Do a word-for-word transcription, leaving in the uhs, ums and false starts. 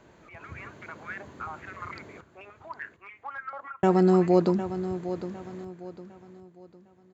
Нinguna, ninguna norma. Воду.